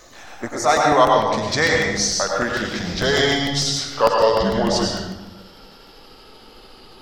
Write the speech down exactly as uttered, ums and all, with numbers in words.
Because I grew up on King James, I preach in King James, Gospel of Moses.